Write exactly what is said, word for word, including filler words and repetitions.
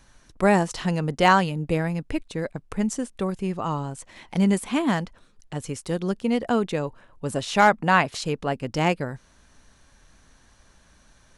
breast hung a medallion bearing a picture of Princess Dorothy of Oz, and in his hand, as he stood looking at Ojo, was a sharp knife shaped like a dagger.